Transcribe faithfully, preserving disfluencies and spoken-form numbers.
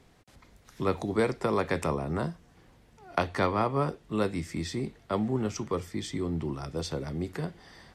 La coberta a la catalana acabava l'edifici amb una superfície ondulada ceràmica